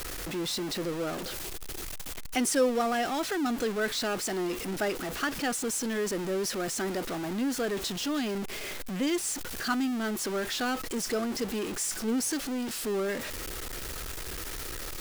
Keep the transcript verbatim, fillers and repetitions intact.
abuse into the world. And so while I offer monthly workshops and I invite my podcast listeners and those who are signed up on my newsletter to join, this coming month's workshop is going to be exclusively for